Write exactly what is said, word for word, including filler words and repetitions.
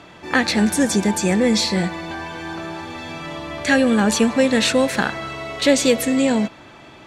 阿成自己的结论是，套用劳勤辉的说法，这些资料